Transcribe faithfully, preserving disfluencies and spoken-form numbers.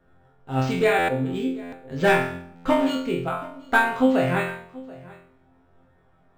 uh, xê pê i của Mỹ giảm không như kỳ vọng, tăng không phẩy hai.